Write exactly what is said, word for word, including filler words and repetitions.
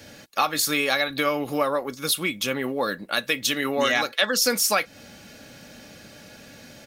obviously, I got to do who I wrote with this week, Jimmy Ward. I think Jimmy Ward, yeah. look, ever since, like,